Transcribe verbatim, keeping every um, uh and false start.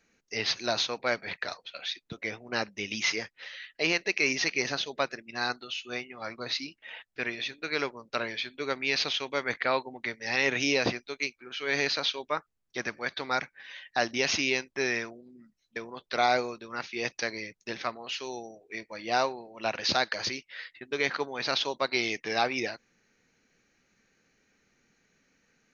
es la sopa de pescado. O sea, siento que es una delicia. Hay gente que dice que esa sopa termina dando sueño o algo así, pero yo siento que lo contrario. Siento que a mí esa sopa de pescado como que me da energía. Siento que incluso es esa sopa que te puedes tomar al día siguiente de un, de unos tragos, de una fiesta, que, del famoso eh, guayabo o la resaca, ¿sí? Siento que es como esa sopa que te da vida.